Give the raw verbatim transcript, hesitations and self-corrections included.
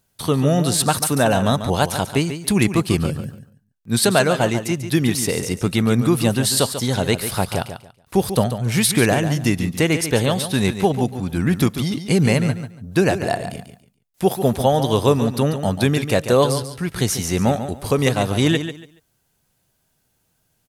Notre monde, smartphone à la main pour attraper tous les Pokémon. Nous sommes alors à l'été deux mille seize et Pokémon Go vient de sortir avec fracas. Pourtant, jusque-là, l'idée d'une telle expérience tenait pour beaucoup de l'utopie et même de la blague. Pour comprendre, remontons en deux mille quatorze, plus précisément au premier avril